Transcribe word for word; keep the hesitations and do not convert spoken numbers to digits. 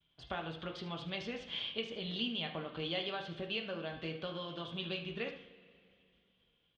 para los próximos meses. Es en línea con lo que ya lleva sucediendo durante todo dos mil veintitrés.